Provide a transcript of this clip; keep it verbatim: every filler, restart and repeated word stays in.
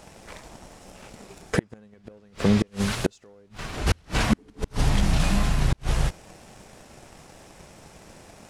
preventing a building from getting destroyed.